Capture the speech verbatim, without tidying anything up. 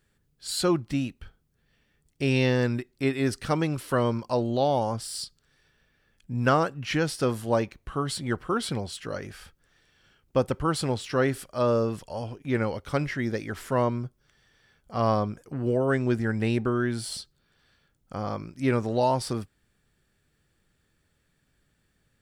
so deep, and it is coming from a loss, not just of like person, your personal strife, but the personal strife of, you know, a country that you're from, um, warring with your neighbors, um, you know, the loss of